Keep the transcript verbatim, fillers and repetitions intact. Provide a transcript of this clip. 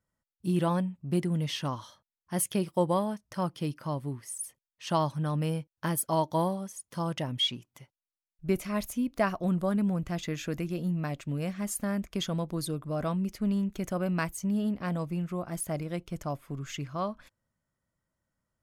ایران بدون شاه، از کیقباد تا کیکاووس، شاهنامه از آغاز تا جمشید. به ترتیب ده عنوان منتشر شده این مجموعه هستند که شما بزرگواران میتونین کتاب متنی این عناوین رو از طریق کتاب فروشی ها